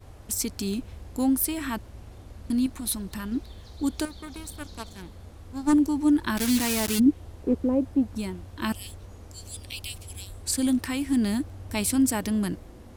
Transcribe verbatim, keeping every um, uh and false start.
University, गंसे हादोरारि फसंथान, उत्तर प्रदेश सोरखारजों गुबुन गुबुन आरोंदायारि, एप्लाइड बिगियान आरो गुबुन आयदाफोराव सोलोंथाय होनो गायसनजादोंमोन।